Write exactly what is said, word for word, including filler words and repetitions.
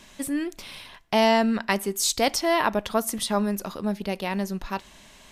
ähm, als jetzt Städte, aber trotzdem schauen wir uns auch immer wieder gerne so ein paar